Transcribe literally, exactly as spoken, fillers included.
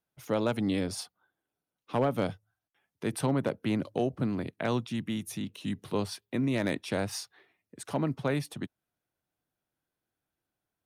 for eleven years. However, they told me that being openly L G B T Q plus in the N H S is commonplace to be